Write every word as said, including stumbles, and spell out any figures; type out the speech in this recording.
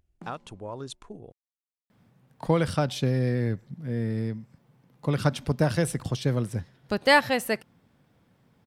out to Wally's pool. כל אחד ש... כל אחד שפותח עסק חושב על זה. פותח עסק.